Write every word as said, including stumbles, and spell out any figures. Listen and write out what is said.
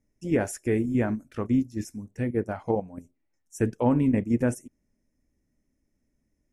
scias, ke iam troviĝis multege da homoj, sed oni ne vidas ilin.